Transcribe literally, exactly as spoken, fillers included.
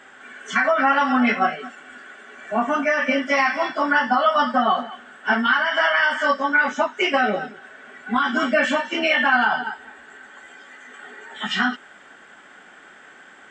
ছাগল ভেড়া মনে করে। কখন কেউ কিন্তু এখন তোমরা দলবদ্ধ হও, আর মারা যারা আছো তোমরা শক্তি ধরো, মা দুর্গা শক্তি নিয়ে দাঁড়াও।